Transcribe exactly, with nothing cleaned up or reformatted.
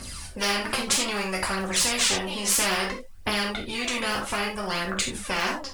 Then, continuing the conversation, he said, "And you do not find the lamb too fat?"